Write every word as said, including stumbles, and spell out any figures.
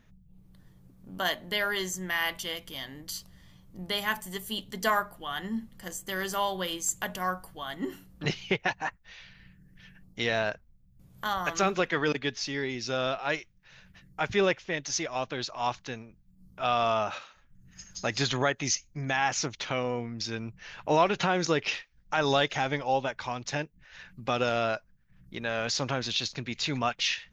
But there is magic, and they have to defeat the Dark One, because there is always a Dark One. Yeah. Yeah. Um, that sounds like a really good series. Uh, I I feel like fantasy authors often uh, like just write these massive tomes, and a lot of times like I like having all that content, but uh, you know, sometimes it just can be too much.